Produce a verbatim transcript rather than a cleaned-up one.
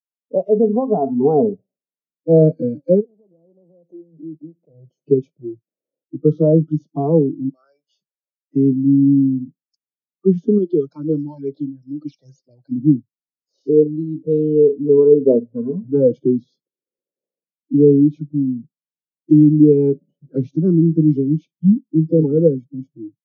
É, é de advogado, não é? É, é. É de advogado, mas ela tem de Kant, que é tipo, o personagem principal, o Mike, ele... Por isso não é aquilo, aquela memória que ele nunca esquece lá, o que ele viu. Ele tem memória idética, né? Idética, é isso. E aí, tipo, ele é extremamente inteligente e ele tem memória idética. Então, tipo,